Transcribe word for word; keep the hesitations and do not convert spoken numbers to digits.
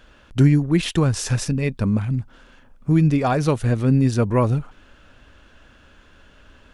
Do you wish to assassinate a man who in the eyes of heaven is a brother?